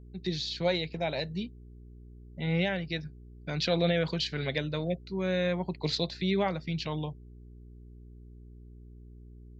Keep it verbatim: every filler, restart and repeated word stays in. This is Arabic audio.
منتج شويه كده على قدي، آه، يعني كده. فان شاء الله ناوي اخش في المجال دوت و- واخد كورسات فيه واعلى فيه ان شاء الله.